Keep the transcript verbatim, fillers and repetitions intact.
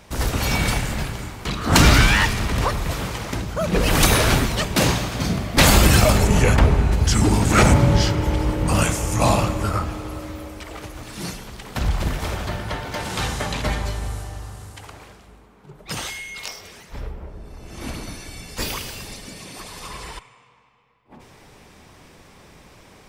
Have yet to avenge my father.